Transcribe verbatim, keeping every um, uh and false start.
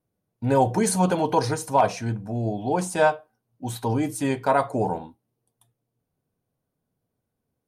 Не описуватиму торжества, що відбулося у столиці Каракорум.